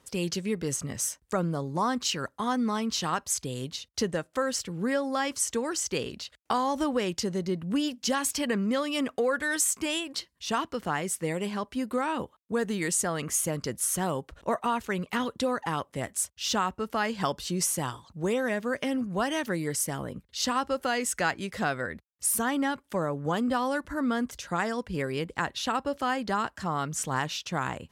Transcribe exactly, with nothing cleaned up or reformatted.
stage of your business. From the launch your online shop stage to the first real-life store stage, all the way to the did we just hit a million orders stage. Shopify's there to help you grow. Whether you're selling scented soap or offering outdoor outfits, Shopify helps you sell. Wherever and whatever you're selling, Shopify's got you covered. Sign up for a one dollar per month trial period at shopify.com slash try.